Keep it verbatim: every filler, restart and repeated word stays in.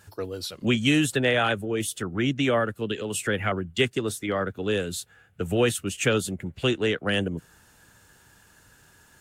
We used an A I voice to read the article to illustrate how ridiculous the article is. The voice was chosen completely at random.